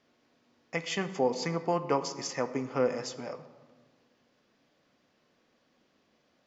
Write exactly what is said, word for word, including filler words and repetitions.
Action for Singapore Dogs is helping her as well.